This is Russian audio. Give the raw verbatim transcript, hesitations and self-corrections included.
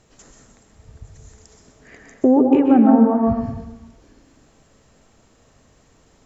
у иванова